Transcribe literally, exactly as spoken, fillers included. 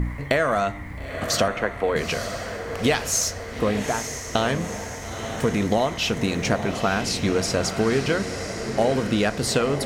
era of Star Trek Voyager. Yes, going back in time for the launch of the Intrepid class U S S Voyager. All of the episodes